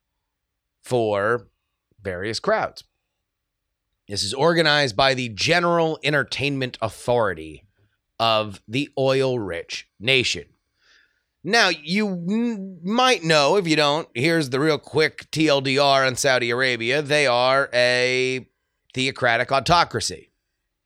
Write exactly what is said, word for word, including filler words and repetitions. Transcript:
for various crowds. This is organized by the General Entertainment Authority of the oil-rich nation. Now, you n- might know, if you don't, here's the real quick T L D R on Saudi Arabia. They are a theocratic autocracy.